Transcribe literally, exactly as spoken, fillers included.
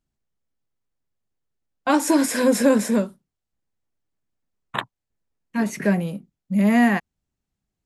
あ、そうそうそうそう。確かに。ねえ。